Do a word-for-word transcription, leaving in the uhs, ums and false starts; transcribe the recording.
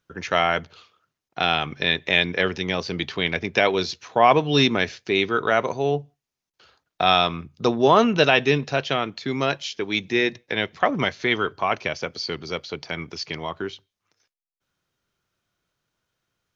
tribe, um, and and everything else in between. I think that was probably my favorite rabbit hole. Um, the one that I didn't touch on too much that we did, and it, probably my favorite podcast episode was episode ten of the Skinwalkers.